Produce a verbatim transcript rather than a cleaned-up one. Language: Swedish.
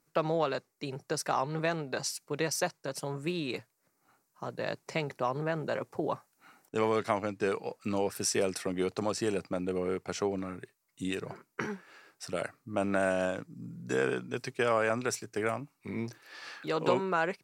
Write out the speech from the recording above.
målet inte ska användas på det sättet som vi hade tänkt att använda det på. Det var väl kanske inte något officiellt från Götemålsgillet, men det var ju personer i då. Sådär. Men eh, det, det tycker jag ändras lite grann. Mm. Ja, de och, märkte